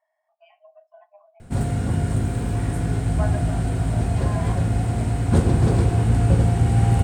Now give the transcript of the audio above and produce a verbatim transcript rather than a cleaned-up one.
Cuando